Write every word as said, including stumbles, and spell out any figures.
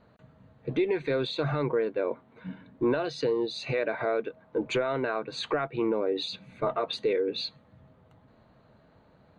He didn't feel so hungry, though, not since he'd heard a drawn-out scraping noise from upstairs.